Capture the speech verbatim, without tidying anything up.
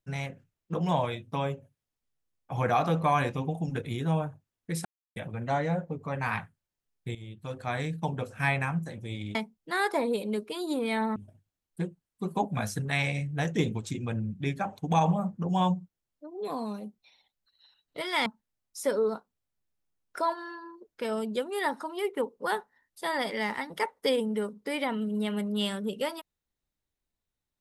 Nè, đúng rồi, tôi hồi đó tôi coi thì tôi cũng không để ý thôi. Cái sao dạo gần đây á tôi coi lại thì tôi thấy không được hay lắm, tại vì Nó thể hiện được cái gì à? cái, cái khúc mà Sinh E lấy tiền của chị mình đi gấp thú bông á, đúng không? Đúng rồi, đấy là sự không, kiểu giống như là không giáo dục quá, sao lại là ăn cắp tiền được, tuy rằng nhà mình nghèo thì có,